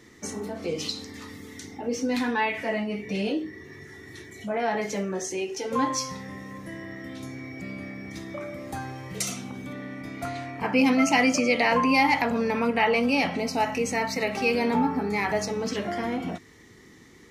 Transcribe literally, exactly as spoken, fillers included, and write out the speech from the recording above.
लहसुन का पेस्ट। अब इसमें हम ऐड करेंगे तेल, बड़े वाले चम्मच से एक चम्मच। अभी हमने सारी चीज़ें डाल दिया है। अब हम नमक डालेंगे, अपने स्वाद के हिसाब से रखिएगा नमक, हमने आधा चम्मच रखा है।